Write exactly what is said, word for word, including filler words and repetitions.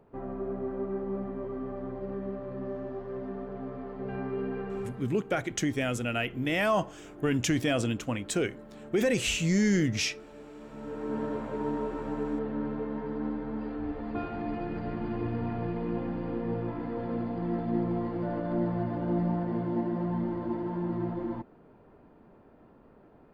We've looked back at two thousand eight. Now we're in two thousand twenty-two. We've had a huge